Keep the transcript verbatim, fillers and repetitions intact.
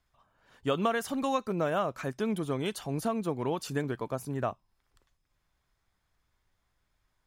연말에 선거가 끝나야 갈등 조정이 정상적으로 진행될 것 같습니다.